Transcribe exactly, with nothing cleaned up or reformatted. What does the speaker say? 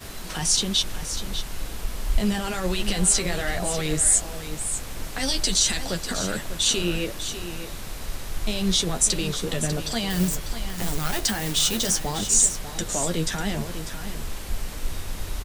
Questions, questions. And then on our weekends together, I always, I like to check with her. She, she, she wants to be included in the plans, and a lot of times she just wants the quality time.